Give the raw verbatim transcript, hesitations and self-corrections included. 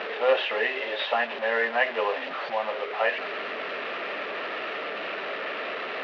anniversary is Saint Mary Magdalene, one of the patrons.